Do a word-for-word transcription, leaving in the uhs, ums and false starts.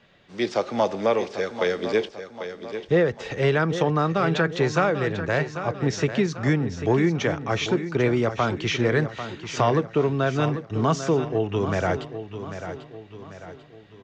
bir takım adımlar ortaya koyabilir. Evet, eylem sonlandı ancak cezaevlerinde altmış sekiz gün boyunca açlık grevi yapan kişilerin sağlık durumlarının nasıl olduğu merak edildi.